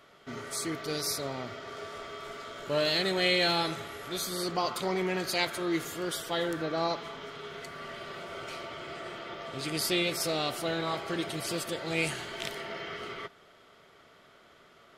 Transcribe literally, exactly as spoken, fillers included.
shoot this. Uh, but anyway, um, this is about twenty minutes after we first fired it up. As you can see, it's uh, flaring off pretty consistently.